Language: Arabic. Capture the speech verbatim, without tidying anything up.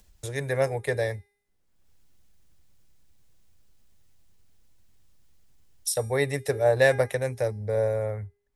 تشغيل دماغ وكده يعني. سبوي دي بتبقى لعبة كده انت ب...